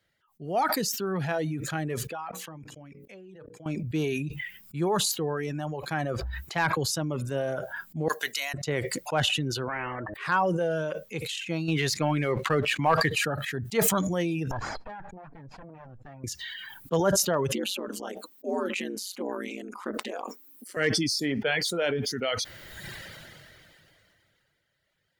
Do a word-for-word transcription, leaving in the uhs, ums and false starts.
Walk us through how you kind of got from point A to point B, your story, and then we'll kind of tackle some of the more pedantic questions around how the exchange is going to approach market structure differently, the SPAC market, and so many other things. But let's start with your sort of like origin story in crypto. Frankie C., thanks for that introduction.